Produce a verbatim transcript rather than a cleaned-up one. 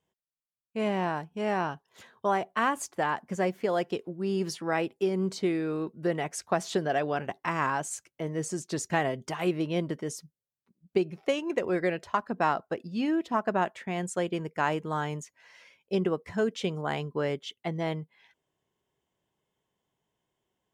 Yeah, yeah. Well, I asked that because I feel like it weaves right into the next question that I wanted to ask, and this is just kinda diving into this big thing that we're gonna talk about, but you talk about translating the guidelines into a coaching language and then